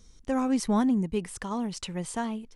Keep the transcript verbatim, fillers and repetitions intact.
They're always wanting the big scholars to recite.